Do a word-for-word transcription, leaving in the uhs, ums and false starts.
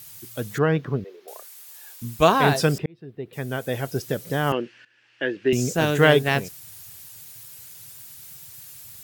a drag queen anymore. But in some cases, they cannot. They have to step down as being so a drag queen. That's